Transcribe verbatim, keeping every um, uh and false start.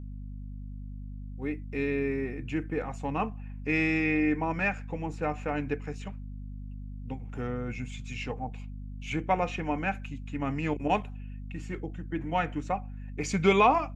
Oui, et Dieu paie à son âme. Et ma mère commençait à faire une dépression. Donc, euh, je me suis dit, je rentre. Je vais pas lâcher ma mère qui, qui m'a mis au monde, qui s'est occupée de moi et tout ça. Et c'est de là